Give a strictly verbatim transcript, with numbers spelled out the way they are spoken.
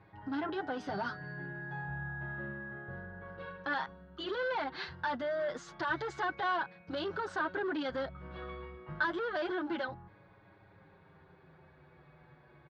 மறுபடியும் பைசாவா? இல்ல இல்ல, அது ஸ்டார்டர் சாப்பிட்டா மெயின் கோர்ஸ் சாப்பிட முடியாது, அதுலயே வயிறு ரொம்பிடும்.